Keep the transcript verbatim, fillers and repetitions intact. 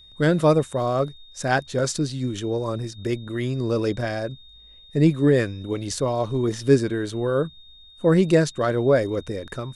Grandfather Frog sat just as usual on his big green lily pad, and he grinned when he saw who his visitors were, for he guessed right away what they had come